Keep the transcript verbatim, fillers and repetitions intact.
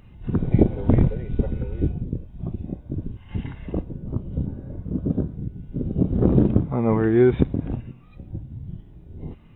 I don't know where he is.